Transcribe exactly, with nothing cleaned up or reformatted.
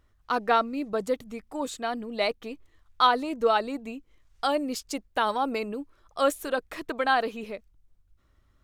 ਆਗਾਮੀ ਬਜਟ ਦੀ ਘੋਸ਼ਣਾ ਨੂੰ ਲੈ ਕੇ ਆਲੇ ਦੁਆਲੇ ਦੀ ਅਨਿਸ਼ਚਿਤਤਾਵਾ ਮੈਨੂੰ ਅਸੁਰੱਖਿਅਤ ਬਣਾ ਰਹੀ ਹੈ।